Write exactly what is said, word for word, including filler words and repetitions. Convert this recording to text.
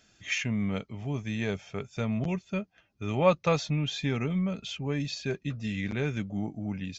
Ikcem Buḍyaf tamurt d waṭas n usirem swayes i d-yegla deg wul-is.